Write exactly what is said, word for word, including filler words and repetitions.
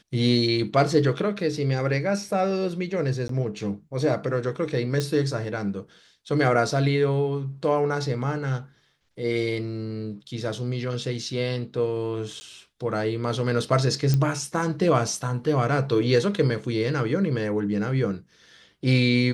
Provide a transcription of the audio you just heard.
Y parce, yo creo que si me habré gastado dos millones es mucho. O sea, pero yo creo que ahí me estoy exagerando. Eso me habrá salido toda una semana en quizás un millón seiscientos, por ahí más o menos, parce. Es que es bastante, bastante barato. Y eso que me fui en avión y me devolví en avión.